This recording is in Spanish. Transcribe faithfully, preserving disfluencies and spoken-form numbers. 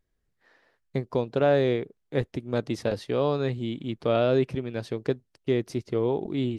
en contra de estigmatizaciones y, y toda la discriminación que, que existió y